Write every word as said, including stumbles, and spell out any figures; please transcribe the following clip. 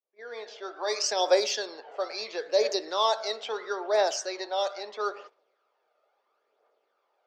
experienced your great salvation from Egypt, they did not enter your rest. They did not enter